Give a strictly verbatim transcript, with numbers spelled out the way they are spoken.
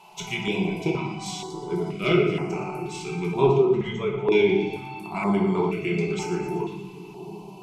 to keep on the topics. So if you died a few times, and with most R P Gs I play, I don't even know what the game under straightforward.